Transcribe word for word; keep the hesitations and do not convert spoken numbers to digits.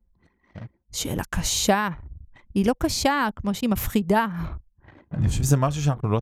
שאלה קשה. היא לא קשה כמו שהיא מפחידה. אני חושב שזה משהו שאנחנו לא